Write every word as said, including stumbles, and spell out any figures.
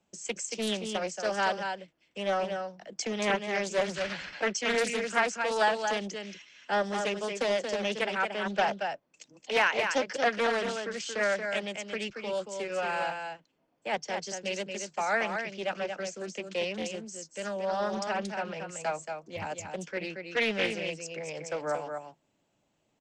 sixteen, so I still had, you know, you know two and a half years of, or two years of high school left, and um, was able to, to make it happen. But, but yeah, it took a village for sure, and it's pretty cool to, uh, yeah, to have just made it this far and compete at my first Olympic Games. It's been a long time coming, so yeah, it's been pretty, pretty amazing experience overall.